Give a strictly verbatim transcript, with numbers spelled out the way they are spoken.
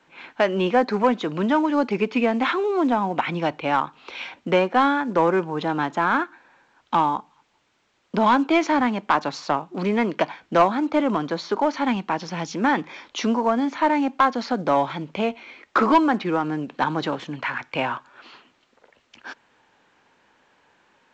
그러니까 네가 두 번째 문장 구조가 되게 특이한데 한국 문장하고 많이 같아요. 내가 너를 보자마자 어 너한테 사랑에 빠졌어. 우리는 그러니까 너한테를 먼저 쓰고 사랑에 빠져서 하지만 중국어는 사랑에 빠져서 너한테 그것만 뒤로 하면 나머지 어수는 다 같아요.